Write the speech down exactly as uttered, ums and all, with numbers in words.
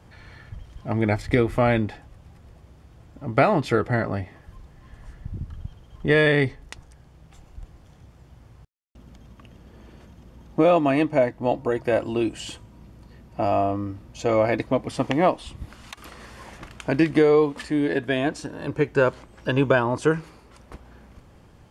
I'm gonna have to go find a balancer apparently. Yay. Well, my impact won't break that loose. Um, so I had to come up with something else. I did go to Advance and picked up a new balancer.